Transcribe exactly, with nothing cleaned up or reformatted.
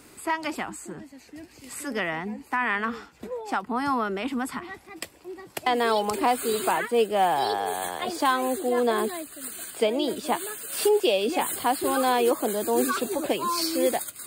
三个小时，四个人。当然了，小朋友们没什么彩。现在呢，我们开始把这个香菇呢整理一下、清洁一下。他说呢，有很多东西是不可以吃的。